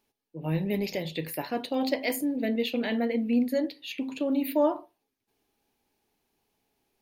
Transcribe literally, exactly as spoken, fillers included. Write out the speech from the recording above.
Wollen wir nicht ein Stück Sachertorte essen, wenn wir schon einmal in Wien sind? Schlug Toni vor.